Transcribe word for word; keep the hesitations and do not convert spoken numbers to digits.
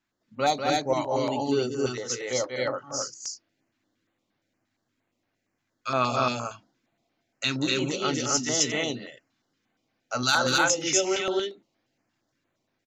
Black, black people are only good for their spare, spare parts. Uh, and we and need to understand that. A lot, a lot of this killing